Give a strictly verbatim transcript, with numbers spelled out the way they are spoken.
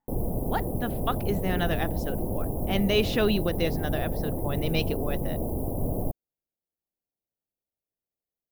What the fuck is there another episode for? And they show you what there's another episode for, and they make it worth it.